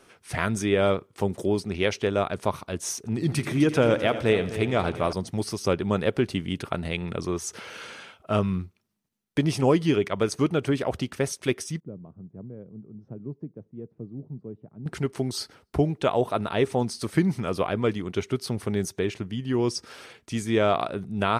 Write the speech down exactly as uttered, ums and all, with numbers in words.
Fernseher vom großen Hersteller einfach als ein integrierter Airplay-Empfänger halt war, sonst musstest du halt immer ein Apple T V dranhängen. Also es ähm, bin ich neugierig, aber es wird natürlich auch die Quest flexibler machen. Sie haben ja, und, und es ist halt lustig, dass die jetzt versuchen, solche Anknüpfungspunkte auch an iPhones zu finden. Also einmal die Unterstützung von den Spatial Videos, die sie ja nach